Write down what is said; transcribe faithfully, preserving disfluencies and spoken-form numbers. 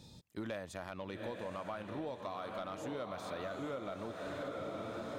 Yleensä hän oli kotona vain ruoka-aikana syömässä ja yöllä nukkui.